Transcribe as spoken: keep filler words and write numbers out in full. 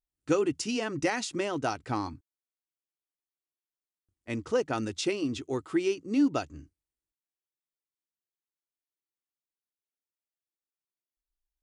Go to t m dash mail dot com and click on the Change or Create New button.